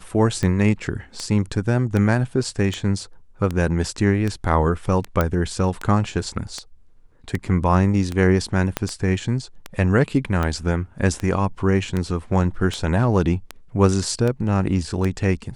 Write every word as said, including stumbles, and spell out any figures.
force in nature seemed to them the manifestations of that mysterious power felt by their self-consciousness. To combine these various manifestations and recognize them as the operations of one personality was a step not easily taken.